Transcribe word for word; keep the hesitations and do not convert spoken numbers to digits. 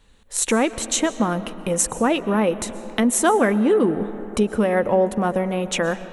Striped Chipmunk is quite right, and so are you, declared Old Mother Nature.